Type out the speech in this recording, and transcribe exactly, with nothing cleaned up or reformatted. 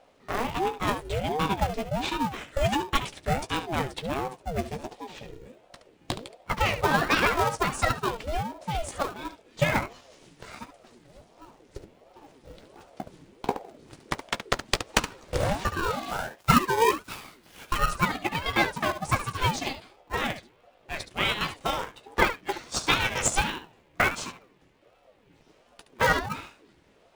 I am after a medical technician who is an expert at nose to mouth with an addition. Okay, well, I lost myself. Can you please help me? Sure.